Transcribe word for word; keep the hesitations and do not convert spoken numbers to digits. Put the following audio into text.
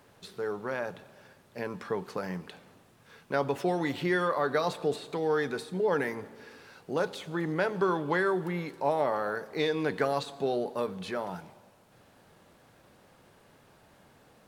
They're read and proclaimed. Now, before we hear our gospel story this morning, let's remember where we are in the Gospel of John.